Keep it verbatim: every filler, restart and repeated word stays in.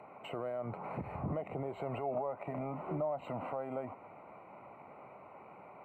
around, mechanisms all working nice and freely.